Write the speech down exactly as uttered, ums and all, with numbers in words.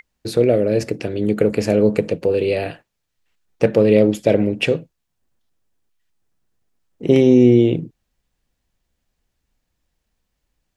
Eso la verdad es que también yo creo que es algo que te podría, te podría gustar mucho. Y